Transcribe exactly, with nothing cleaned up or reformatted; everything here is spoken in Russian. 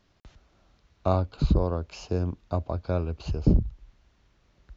ак сорок семь апокалипсис